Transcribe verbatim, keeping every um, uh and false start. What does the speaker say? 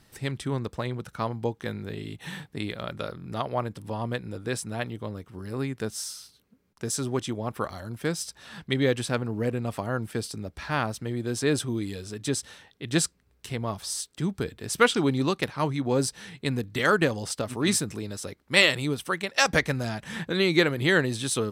him too on the plane with the comic book and the the uh, the not wanting to vomit and the this and that, and you're going like, really? That's this is what you want for Iron Fist? Maybe I just haven't read enough Iron Fist in the past. Maybe this is who he is. It just it just came off stupid, especially when you look at how he was in the Daredevil stuff mm-hmm. recently, and it's like, man, he was freaking epic in that. And then you get him in here and he's just a